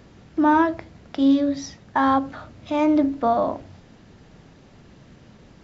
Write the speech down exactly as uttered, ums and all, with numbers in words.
Mark gives up handball.